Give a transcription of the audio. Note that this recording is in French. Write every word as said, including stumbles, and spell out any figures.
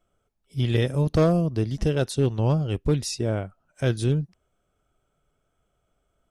Il est auteur de littérature noire et policière, adulte.